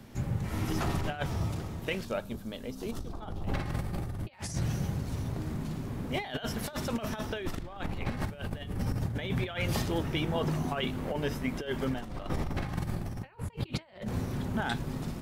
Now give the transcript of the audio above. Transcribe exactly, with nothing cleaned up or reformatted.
Uh, things working for me at least. Are you still marching? Yes. Yeah, that's the first time I've had those working, but then maybe I installed B mod. I honestly don't remember. I don't think you did. No.